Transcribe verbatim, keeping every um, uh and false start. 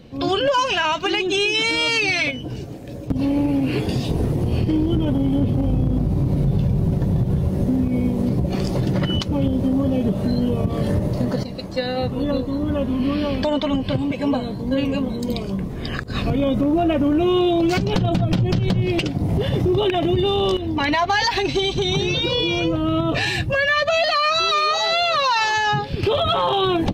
Tolonglah, apa lagi? Yang kecil-kecil. Tolong, tolong, tolong ambil gambar. Ambil gambar. Ayah, turunlah dulu. Janganlah buat ni. Turunlah dulu. Mana abang ni? Mana abang? Turun.